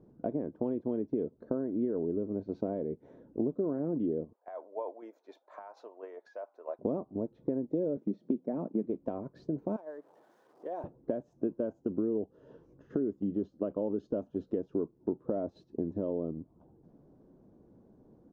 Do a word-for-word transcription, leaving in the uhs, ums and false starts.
Again, twenty twenty-two, current year, we live in a society. Look around you at what we've just passively accepted. Like, well, what you gonna do if you speak out? You get doxxed and fired. Yeah, that's the, that's the brutal truth. You just, like, all this stuff just gets re- repressed until um